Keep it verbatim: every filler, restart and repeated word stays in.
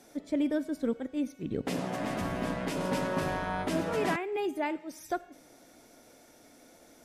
तो चलिए दोस्तों शुरू करते हैं इस वीडियो को। तो ईरान ने इजराइल को सख्त